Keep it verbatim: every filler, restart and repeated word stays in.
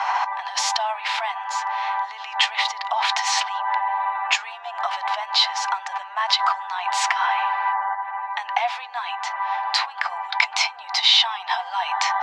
and her starry friends, Lily drifted off to sleep, dreaming of adventures under the magical night sky. And every night, Twinkle would continue to shine her light.